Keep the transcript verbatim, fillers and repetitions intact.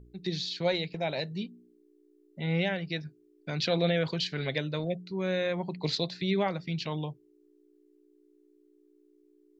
منتج شويه كده على قدي، آه، يعني كده. فان شاء الله ناوي اخش في المجال دوت و- واخد كورسات فيه واعلى فيه ان شاء الله.